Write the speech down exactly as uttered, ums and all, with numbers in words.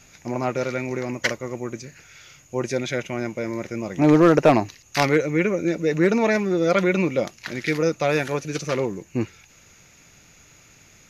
നമ്മുടെ നാട്ടുകാരെല്ലാം കൂടി വന്ന് പടക്കമൊക്കെ പൊട്ടിച്ച് ഓടിച്ചതിന് ശേഷമാണ് ഞാൻ പയ്യമ്പലത്തിൽ നിന്ന് ഇറങ്ങി. വീട് അടുത്താണോ? ആ വീട് വീടെന്ന് പറയാൻ വേറെ വീടൊന്നുമില്ല. എനിക്ക് ഇവിടെ താഴെ ഞങ്ങൾ വെച്ചിട്ട് സ്ഥലമേ ഉള്ളൂ.